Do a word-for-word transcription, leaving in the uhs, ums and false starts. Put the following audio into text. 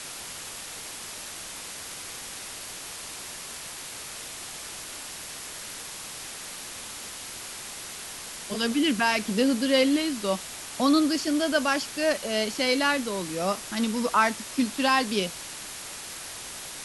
Olabilir, belki de Hıdrellez o. Onun dışında da başka e, şeyler de oluyor. Hani bu artık kültürel bir